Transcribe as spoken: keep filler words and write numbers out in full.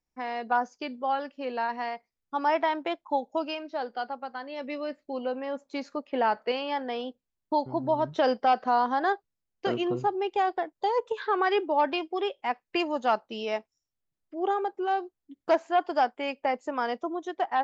है, बास्केटबॉल खेला है। हमारे टाइम पे खो खो गेम चलता था, पता नहीं अभी वो स्कूलों में उस चीज को खिलाते हैं या नहीं। खो खो बहुत हम्म। चलता था, है ना। तो इन बिल्कुल। सब में क्या करता है कि हमारी बॉडी पूरी एक्टिव हो जाती है, पूरा मतलब कसरत हो जाती है एक टाइप से माने तो। मुझे तो